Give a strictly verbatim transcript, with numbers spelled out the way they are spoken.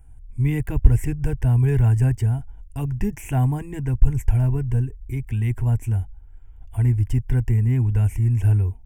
मी एका प्रसिद्ध तामीळ राजाच्या अगदीच सामान्य दफनस्थळाबद्दल एक लेख वाचला आणि विचित्रतेने उदासीन झालो.